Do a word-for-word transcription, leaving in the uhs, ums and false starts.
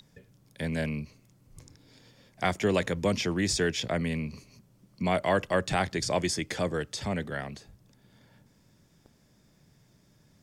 And then after like a bunch of research, I mean, my our, our tactics obviously cover a ton of ground.